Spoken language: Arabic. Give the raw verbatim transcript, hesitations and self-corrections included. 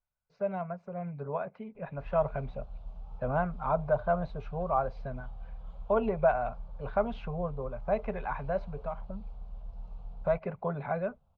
السنة مثلا دلوقتي احنا في شهر خمسة، تمام، عدى خمس شهور على السنة. قول لي بقى الخمس شهور دول، فاكر الأحداث بتاعهم؟ فاكر كل حاجة؟